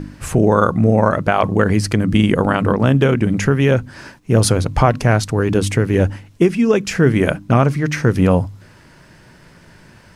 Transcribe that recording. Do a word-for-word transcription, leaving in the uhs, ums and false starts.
for more about where he's going to be around Orlando doing trivia. He also has a podcast where he does trivia. If you like trivia, not if you're trivial,